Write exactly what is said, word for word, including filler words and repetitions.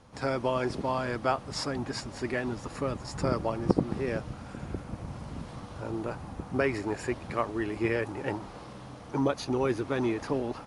Turbines by about the same distance again as the furthest turbine is from here, and uh, amazing to think you can't really hear any, any, much noise of any at all.